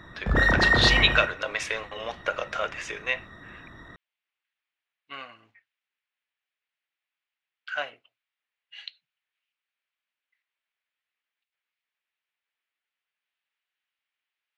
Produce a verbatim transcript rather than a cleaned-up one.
というか、なんかちょっとシニカルな目線を持った方ですよね。うん。はい。